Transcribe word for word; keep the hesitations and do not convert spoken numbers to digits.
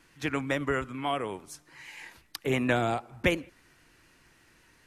original member of the Models in uh, Bent.